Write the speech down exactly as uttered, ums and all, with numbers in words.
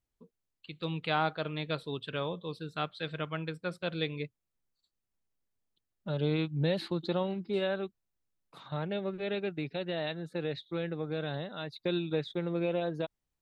कि तुम क्या करने का सोच रहे हो, तो उस हिसाब से फिर अपन डिस्कस कर लेंगे। अरे मैं सोच रहा हूँ कि यार खाने वगैरह का देखा जाए यार, जैसे रेस्टोरेंट वगैरह हैं आजकल, रेस्टोरेंट वगैरह